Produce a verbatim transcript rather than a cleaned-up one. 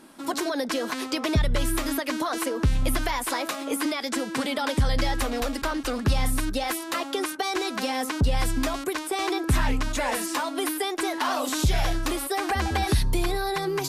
What you wanna do? Dipping out of base, just like a ponzu. It's a fast life, it's an attitude. Put it on a calendar, tell me when to come through. Yes, yes, I can spend it, yes, yes. No pretending, tight dress, I'll be sent it, oh shit. Lisa rapping, been on a mission.